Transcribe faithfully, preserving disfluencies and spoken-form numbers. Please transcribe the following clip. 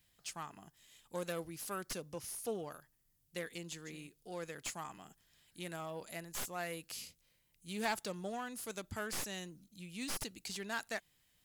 trauma, or they'll refer to before their injury or their trauma, you know, and it's like you have to mourn for the person you used to be, because you're not that.